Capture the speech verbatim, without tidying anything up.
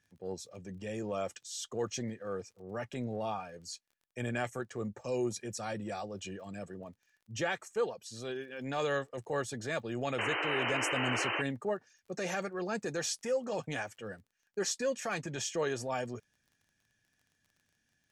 examples of the gay left scorching the earth, wrecking lives in an effort to impose its ideology on everyone. Jack Phillips is a, another, of course, example. He won a victory against them in the Supreme Court, but they haven't relented. They're still going after him. They're still trying to destroy his livelihood.